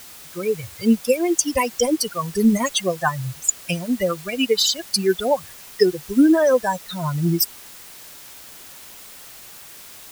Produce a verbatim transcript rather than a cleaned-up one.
Graded and guaranteed identical to natural diamonds, and they're ready to ship to your door. Go to Blue Nile dot com and use